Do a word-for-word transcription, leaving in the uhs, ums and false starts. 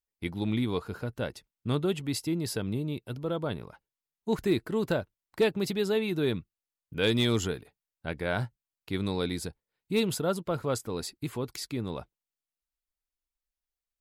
и глумливо хохотать, но дочь без тени сомнений отбарабанила. «Ух ты, круто! Как мы тебе завидуем!» «Да неужели?» «Ага», — кивнула Лиза. Я им сразу похвасталась и фотки скинула.